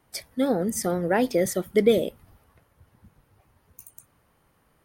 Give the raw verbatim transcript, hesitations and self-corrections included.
Known songwriters of the day.